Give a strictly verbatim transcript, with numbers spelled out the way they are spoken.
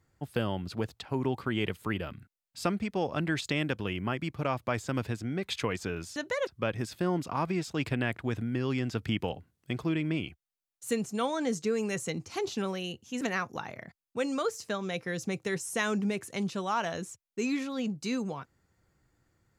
films with total creative freedom. Some people, understandably, might be put off by some of his mixed choices, a bit of- but his films obviously connect with millions of people, including me. Since Nolan is doing this intentionally, he's an outlier. When most filmmakers make their sound mix enchiladas, they usually do want